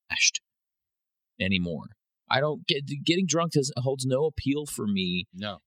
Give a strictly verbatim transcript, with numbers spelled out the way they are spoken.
smashed anymore. I don't get getting drunk does holds no appeal for me. No.